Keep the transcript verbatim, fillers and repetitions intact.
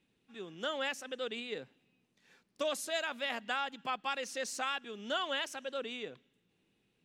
não é sabedoria. Torcer a verdade para parecer sábio não é sabedoria.